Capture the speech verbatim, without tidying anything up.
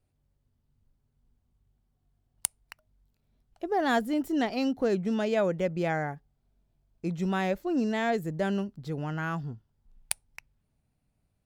Ebe na adze na enkɔ adwuma yɛ wo da biara. Adwumayɛfo nyinaa dze da no gye wɔn aho.